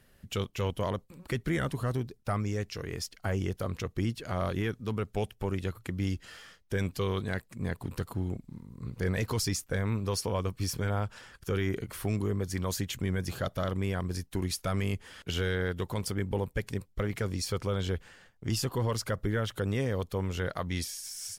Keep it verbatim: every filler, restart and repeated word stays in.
Čo, čo to, ale keď príde na tú chatu, tam je čo jesť, aj je tam čo piť a je dobre podporiť ako keby tento nejak, nejakú takú, ten ekosystém doslova do písmena, ktorý funguje medzi nosičmi, medzi chatármi a medzi turistami, že dokonca by bolo pekne prvýkrát vysvetlené, že vysokohorská prirážka nie je o tom, že aby